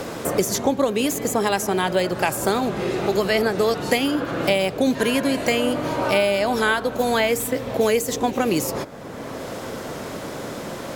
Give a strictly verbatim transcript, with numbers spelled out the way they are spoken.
Esses compromissos que são relacionados à educação, o governador tem é, cumprido e tem é, honrado com, esse, com esses compromissos.